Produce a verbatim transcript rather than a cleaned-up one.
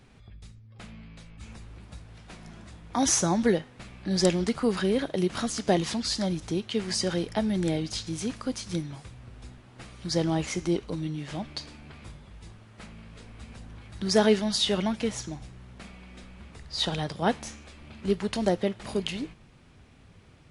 Ensemble, nous allons découvrir les principales fonctionnalités que vous serez amenés à utiliser quotidiennement. Nous allons accéder au menu Vente. Nous arrivons sur l'encaissement. Sur la droite, les boutons d'appel Produits